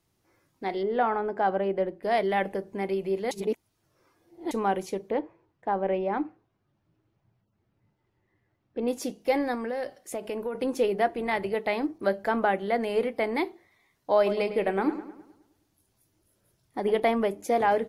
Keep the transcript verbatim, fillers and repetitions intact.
നല്ലോണം ഒന്ന് കവർ ചെയ്തെടുക്കുക. എല്ലായിടത്തും എത്തുന്ന രീതിയിൽ മറിച്ചിട്ട് കവർ ചെയ്യാം. പിന്നെ ചിക്കൻ നമ്മൾ സെക്കൻഡ് കോട്ടിങ് ചെയ്താൽ പിന്നെ അധിക ടൈം വെക്കാൻ പാടില്ല. നേരിട്ട് തന്നെ ഓയിലിലേക്ക് ഇടണം. അധിക ടൈം വെച്ചാൽ ആ ഒരു